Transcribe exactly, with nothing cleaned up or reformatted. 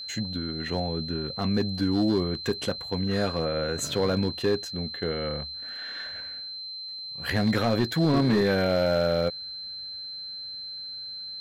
chute de genre de un mètre de haut, euh, tête la première euh, sur la moquette, donc euh, rien de grave et tout, hein, mais euh,